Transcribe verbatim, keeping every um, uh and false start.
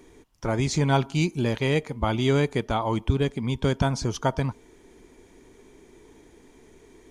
Tradizionalki legeek, balioek eta ohiturek mitoetan zeuzkaten.